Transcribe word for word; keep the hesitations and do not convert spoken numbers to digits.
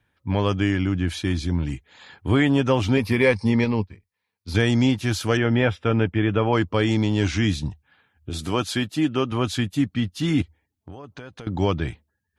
молодые люди всей земли. Вы не должны терять ни минуты. Займите свое место на передовой по имени «Жизнь». С двадцати до двадцати пяти — вот это годы.